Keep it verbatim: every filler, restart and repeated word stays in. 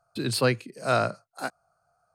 It's like uh,